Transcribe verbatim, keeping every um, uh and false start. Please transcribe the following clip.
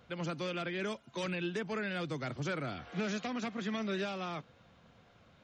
Tenemos a todo el larguero con el Depor en el autocar. Joserra. Nos estamos aproximando ya a la